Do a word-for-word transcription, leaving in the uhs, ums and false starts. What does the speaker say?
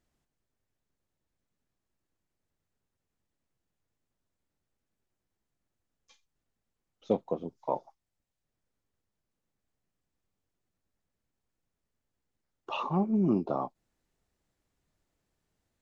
そっかそっか。パンダ。